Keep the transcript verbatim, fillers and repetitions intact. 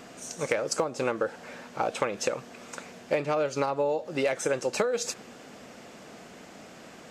Okay, let's go on to number uh, twenty-two. In Tyler's novel, The Accidental Tourist,